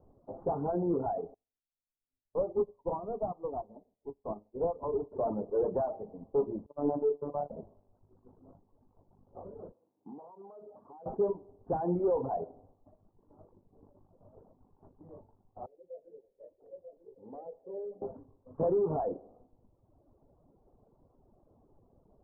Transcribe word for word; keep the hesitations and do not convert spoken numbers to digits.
कहानी भाई, और उस कॉर्नर पर आप लोग आ जाए, उस कॉर्नर और उस कॉर्नर पर जा सकें तो भी मोहम्मद हाशिम चांदियो भाई, मासूम सरी भाई,